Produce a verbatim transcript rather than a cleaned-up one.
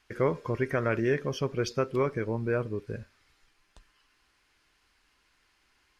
Korrikalariek oso prestatuak egon behar dute.